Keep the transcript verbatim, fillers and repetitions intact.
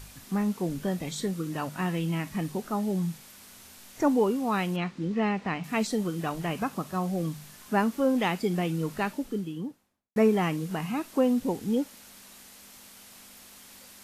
mang cùng tên tại sân vận động Arena thành phố Cao Hùng. Trong buổi hòa nhạc diễn ra tại hai sân vận động Đài Bắc và Cao Hùng, Vạn Phương đã trình bày nhiều ca khúc kinh điển. Đây là những bài hát quen thuộc nhất